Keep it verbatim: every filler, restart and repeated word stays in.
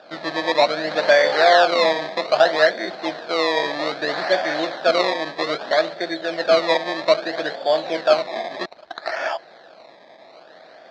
किसी के बारे में बताया गया और उनको कहा गया कि इस चीज को वो देखी तक यूज करो, उनको रिस्पॉन्स के विषय में बताओ, उनका रिस्पॉन्स होता है।